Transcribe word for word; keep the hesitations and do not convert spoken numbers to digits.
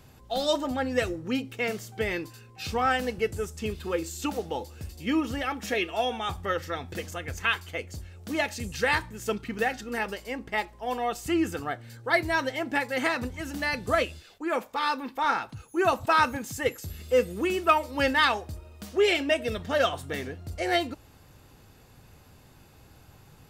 all the money that we can spend trying to get this team to a Super Bowl. Usually I'm trading all my first round picks like it's hotcakes. We actually drafted some people that are actually going to have an impact on our season, right? Right now, the impact they're having isn't that great. We are five and five. We are five and six. If we don't win out, we ain't making the playoffs, baby. It ain't